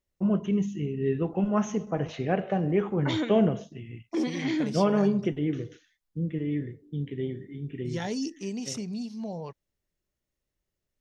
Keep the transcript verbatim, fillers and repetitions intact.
¿Cómo tienes, eh, cómo hace para llegar tan lejos en los tonos? Eh, sí, no, no, increíble, increíble, increíble, increíble. Y ahí, en ese eh, mismo